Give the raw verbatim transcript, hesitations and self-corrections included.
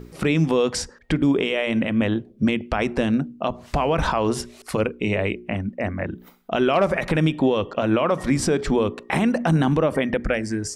frameworks to do A I and M L made Python a powerhouse for A I and M L. A lot of academic work, a lot of research work, and a number of enterprises